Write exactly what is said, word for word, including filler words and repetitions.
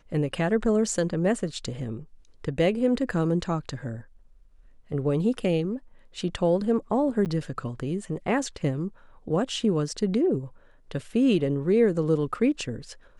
And the caterpillar sent a message to him to beg him to come and talk to her. And when he came, she told him all her difficulties and asked him what she was to do to feed and rear the little creatures